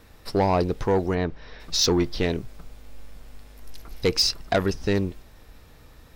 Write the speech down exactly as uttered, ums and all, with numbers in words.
flaw in the program so we can fix everything